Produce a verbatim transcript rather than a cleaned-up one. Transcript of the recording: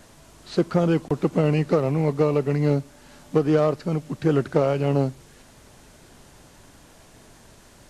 सिखां दे कुट पैणी, घरां नूं अग्गां लगणीਆਂ, विद्यार्थियों नूं पुट्ठे लटकाया जाना।